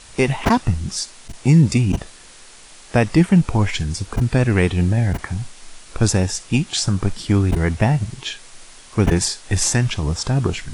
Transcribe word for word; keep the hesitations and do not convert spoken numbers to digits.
It happens, indeed, that different portions of Confederated America possess each some peculiar advantage for this essential establishment.